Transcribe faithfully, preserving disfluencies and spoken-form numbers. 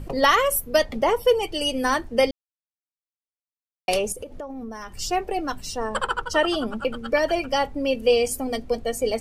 Last but definitely not the guys, itong Mac. Syempre Mac siya. Charing. My brother got me this nung nagpunta sila